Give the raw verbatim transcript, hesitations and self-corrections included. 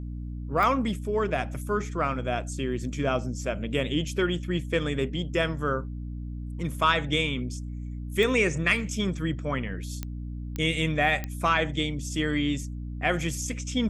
round before that, the first round of that series in two thousand seven, again, age thirty-three Finley, they beat Denver in five games. Finley has nineteen three-pointers in, in that five-game series, averages sixteen